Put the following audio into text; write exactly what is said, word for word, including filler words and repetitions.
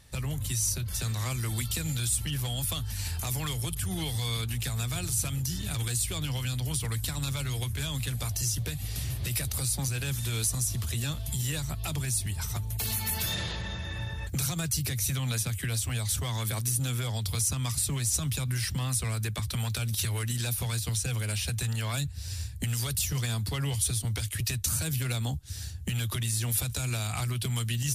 Salon qui se tiendra le week-end suivant. Enfin, avant le retour euh, du carnaval, samedi, à Bressuire, nous reviendrons sur le carnaval européen auquel participaient les quatre cents élèves de Saint-Cyprien hier à Bressuire. Dramatique accident de la circulation hier soir vers dix-neuf heures entre Saint-Marceau et Saint-Pierre-du-Chemin sur la départementale qui relie La Forêt-sur-Sèvre et la Châtaigneraie. Une voiture et un poids lourd se sont percutés très violemment. Une collision fatale à, à l'automobiliste.